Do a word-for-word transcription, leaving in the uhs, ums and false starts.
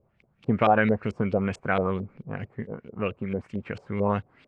tím pádem jako jsem tam nestrávil nějak velký množství času, ale